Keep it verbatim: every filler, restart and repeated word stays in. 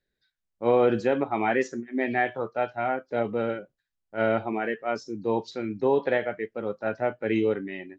और जब हमारे समय में नेट होता था तब अ, हमारे पास दो ऑप्शन दो तरह का पेपर होता था, प्री और मेन।